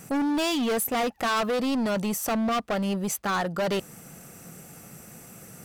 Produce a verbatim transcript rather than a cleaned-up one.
उनले यसलाई कावेरी नदीसम्म पनि विस्तार गरे।